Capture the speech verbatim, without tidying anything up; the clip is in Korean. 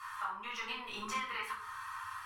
억류 중인 인질들의 성...